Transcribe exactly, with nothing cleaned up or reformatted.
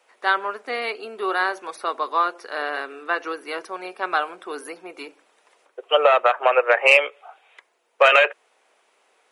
در مورد این دوره از مسابقات و جزئیات اون یکم برامون توضیح میدی؟ بسم الله الرحمن الرحیم. با عنایت